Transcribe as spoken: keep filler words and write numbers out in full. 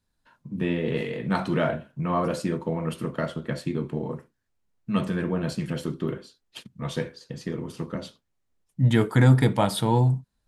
de natural. No habrá sido como nuestro caso, que ha sido por no tener buenas infraestructuras. No sé si ha sido vuestro caso. Yo creo que pasó.